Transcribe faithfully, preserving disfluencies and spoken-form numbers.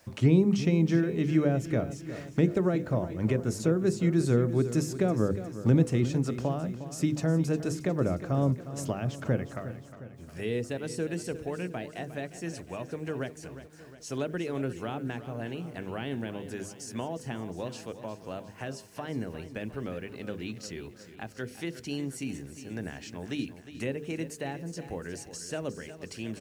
Game changer if you ask us. Make the right call and get the service you deserve with Discover. Limitations apply. See terms at discover.com slash credit card. This episode is supported by F X's Welcome to Wrexham. Celebrity owners Rob McElhenney and Ryan Reynolds' small-town Welsh football club has finally been promoted into League Two after fifteen seasons in the National League. Dedicated staff and supporters celebrate the team's